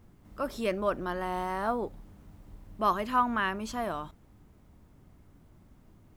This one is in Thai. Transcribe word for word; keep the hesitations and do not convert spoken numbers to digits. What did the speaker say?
ก็เขียนบทมาแล้วบอกให้ท่องมาไม่ใช่หรอ